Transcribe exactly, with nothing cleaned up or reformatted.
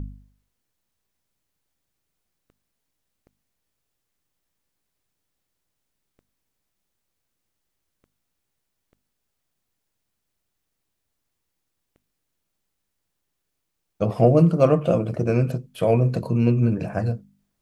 طب هو انت جربت قبل كده ان انت تشعر انت تكون مدمن لحاجة؟